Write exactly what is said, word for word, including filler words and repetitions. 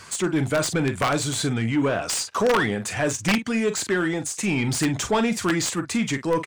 Investment advisors in the U S, Corient has deeply experienced teams in twenty-three strategic locations.